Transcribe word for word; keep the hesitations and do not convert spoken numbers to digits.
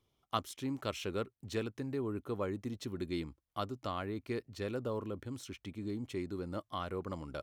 Upstream കർഷകർ ജലത്തിന്റെ ഒഴുക്ക് വഴിതിരിച്ചുവിടുകയും അത് താഴേക്ക് ജലദൗർലഭ്യം സൃഷ്ടിക്കുകയും ചെയ്തുവെന്ന് ആരോപണമുണ്ട്.